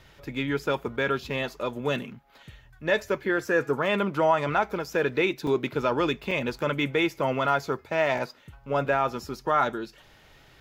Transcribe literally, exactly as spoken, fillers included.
to give yourself a better chance of winning. Next up here it says the random drawing. I'm not going to set a date to it because I really can't. It's going to be based on when I surpass one thousand subscribers.